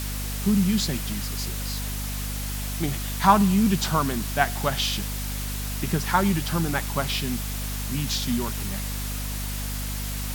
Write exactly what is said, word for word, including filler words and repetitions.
Who do you say Jesus is? I mean, how do you determine that question? Because how you determine that question leads to your connectedness.